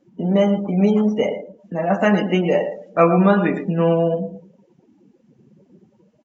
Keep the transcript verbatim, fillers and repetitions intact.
it meant it means that like last time they think that a woman with no